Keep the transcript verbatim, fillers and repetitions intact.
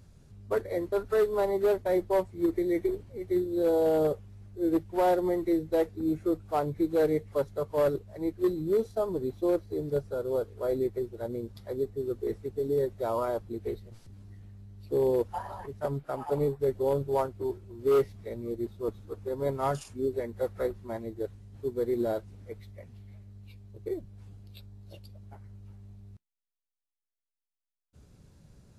But enterprise manager type of utility, it is uh, requirement is that you should configure it first of all, and it will use some resource in the server while it is running, as it is a basically a Java application. So some companies, they don't want to waste any resource, so they may not use enterprise manager to very large extent. Okay.